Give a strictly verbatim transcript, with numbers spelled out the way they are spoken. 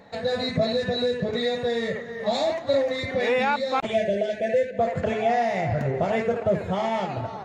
जी बल्ले बल्ले दुनिया ते आप करौनी पे गल्ला कहते बखरियां पर इधर तूफान